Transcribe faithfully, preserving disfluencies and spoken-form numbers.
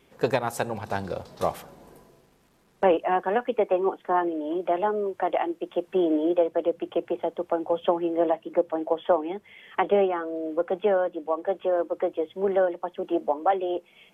keganasan rumah tangga, Prof? Baik, uh, kalau kita tengok sekarang ini, dalam keadaan P K P ini, daripada P K P satu titik kosong hinggalah tiga titik kosong, ya, ada yang bekerja, dibuang kerja, bekerja semula, lepas tu dibuang balik.